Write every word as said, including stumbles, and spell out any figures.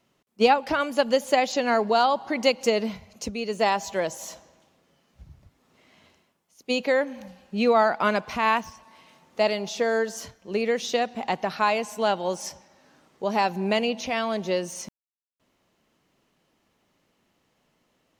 The outcomes of this session are well predicted to be disastrous. Speaker, you are on a path that ensures leadership at the highest levels will have many challenges.